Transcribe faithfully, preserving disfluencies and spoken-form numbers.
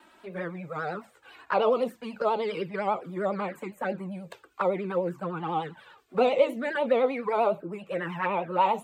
very rough. I don't want to speak on it. If you're you're on my TikTok, then you already know what's going on. But it's been a very rough week and a half. Last